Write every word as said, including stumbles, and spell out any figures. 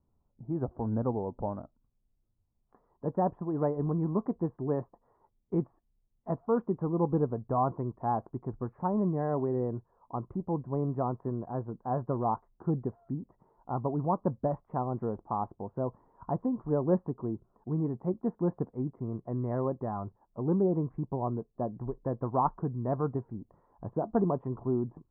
he's a formidable opponent. That's absolutely right. And when you look at this list, it's at first it's a little bit of a daunting task because we're trying to narrow it in on people Dwayne Johnson as a, as The Rock could defeat, uh, but we want the best challenger as possible. So I think realistically, we need to take this list of eighteen and narrow it down, eliminating people on the, that that The Rock could never defeat. Uh, so that pretty much includes